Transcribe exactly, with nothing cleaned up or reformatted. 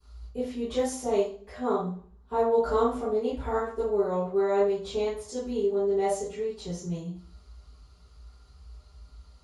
If you just say, "Come," I will come from any part of the world where I may chance to be when the message reaches me.